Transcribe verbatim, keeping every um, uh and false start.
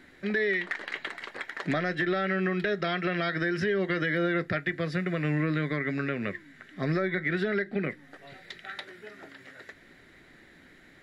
మన జిల్లా నుండి ఉంటే దాంట్లో నాకు తెలిసి ఒక దగ్గర దగ్గర థర్టీ పర్సెంట్ మన రూరల్ నియోజకవర్గం నుండే ఉన్నారు. అందులో ఇక గిరిజనులు ఎక్కువ ఉన్నారు.